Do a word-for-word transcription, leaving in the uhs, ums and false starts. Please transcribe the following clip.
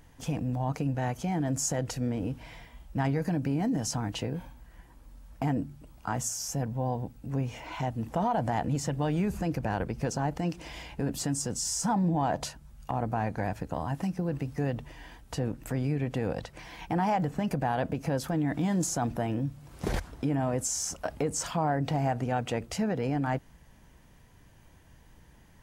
came walking back in and said to me, "Now you're going to be in this, aren't you?" And I said, "Well, we hadn't thought of that." And he said, "Well, you think about it, because I think it would, since it's somewhat autobiographical, I think it would be good to for you to do it." And I had to think about it, because when you're in something, you know, it's it's hard to have the objectivity, and I